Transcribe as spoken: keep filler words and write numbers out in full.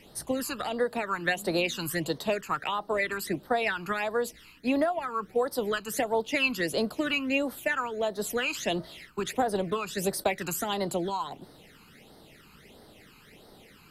Exclusive undercover investigations into tow truck operators who prey on drivers. You know, our reports have led to several changes, including new federal legislation, which President Bush is expected to sign into law.